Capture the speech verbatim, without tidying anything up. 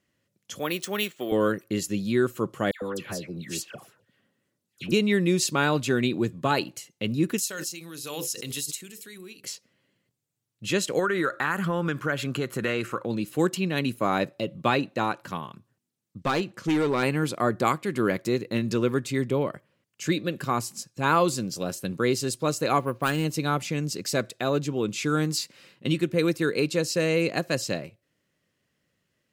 twenty twenty-four is the year for prioritizing yourself. Begin your new smile journey with Byte, and you could start seeing results in just two to three weeks. Just order your at-home impression kit today for only fourteen ninety-five at byte dot com. Byte clear aligners are doctor-directed and delivered to your door. Treatment costs thousands less than braces, plus they offer financing options, accept eligible insurance, and you could pay with your H S A, F S A.